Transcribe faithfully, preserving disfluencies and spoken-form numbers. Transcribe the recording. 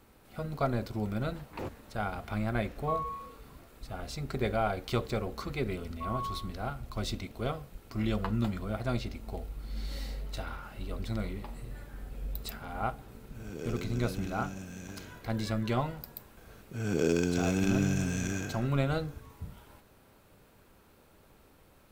현관에 들어오면은 자 방이 하나 있고, 자 싱크대가 기역자로 크게 되어 있네요. 좋습니다. 거실이 있고요. 분리형 원룸이고요. 화장실 있고. 자 이게 엄청나게 자 이렇게 생겼습니다. 단지 전경. 자 여기는 정문에는